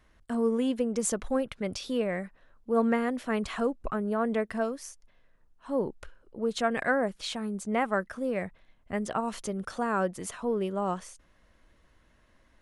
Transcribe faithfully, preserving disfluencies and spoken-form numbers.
Oh, leaving disappointment here, will man find hope on yonder coast? Hope, which on earth shines never clear, and often clouds is wholly lost.